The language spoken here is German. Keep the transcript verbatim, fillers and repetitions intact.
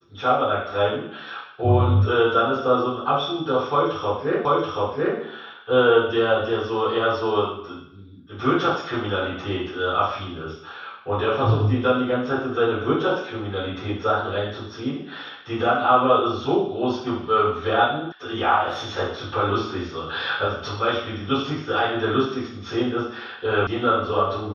Schabernack treiben. Und Mhm. äh, dann ist da so ein absoluter Volltrottel, Volltrottel, äh, der, der so eher so d- Wirtschaftskriminalität äh, affin ist. Und er versucht ihn Mhm. dann die ganze Zeit in seine Wirtschaftskriminalität Sachen reinzuziehen, die dann aber so groß ge äh, werden. Ja, es ist halt super lustig so. Also zum Beispiel die lustigste, eine der lustigsten Szenen ist, äh, gehen dann so an so einem